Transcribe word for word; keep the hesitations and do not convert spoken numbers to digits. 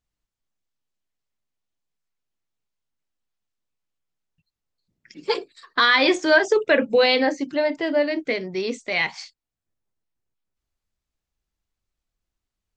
Ay, estuvo súper bueno, simplemente no lo entendiste, Ash.